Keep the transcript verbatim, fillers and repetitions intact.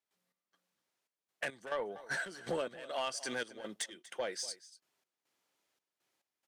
And Roe has won, and Austin has won two, twice.